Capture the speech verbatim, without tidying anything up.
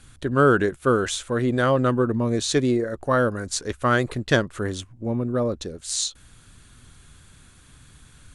demurred at first, for he now numbered among his city acquirements a fine contempt for his woman relatives.